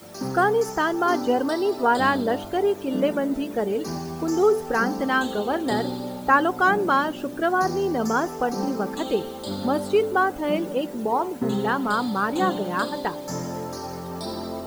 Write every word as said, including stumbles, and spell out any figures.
અફઘાનિસ્તાનમાં જર્મની દ્વારા લશ્કરી કિલ્લેબંધી કરેલ કુંદુઝ પ્રાંતના ગવર્નર તાલોકાનમાં શુક્રવારની નમાઝ પડતી વખતે મસ્જિદમાં થયેલ એક બોમ્બ હુમલામાં માર્યા ગયા હતા.